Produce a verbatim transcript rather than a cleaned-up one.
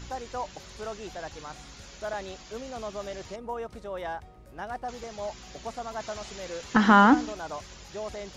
ったりとおくつろぎいただけます。さらに海の望める展望浴場や長旅でもお子様が楽しめるランドなど乗船